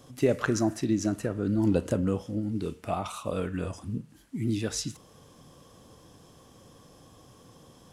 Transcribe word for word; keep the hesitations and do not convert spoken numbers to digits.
à présenter les intervenants de la table ronde par leur université.